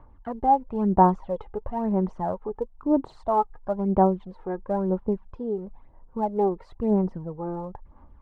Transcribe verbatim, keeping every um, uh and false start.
I begged the ambassador to prepare himself with a good stock of indulgence for a girl of fifteen who had no experience of the world.